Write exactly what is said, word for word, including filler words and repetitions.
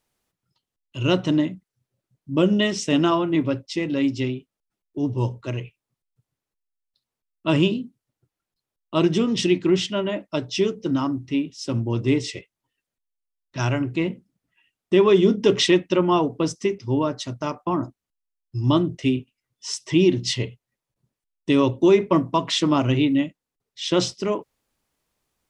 રથને બંને સેનાઓની વચ્ચે લઈ જઈ ઊભો કરે. અહીં અર્જુન શ્રી કૃષ્ણને અચ્યુત નામથી સંબોધે છે, કારણ કે તેઓ યુદ્ધ ક્ષેત્રમાં ઉપસ્થિત હોવા છતાં પણ મનથી સ્થિર છે. તેઓ કોઈ પણ પક્ષમાં રહીને શસ્ત્રો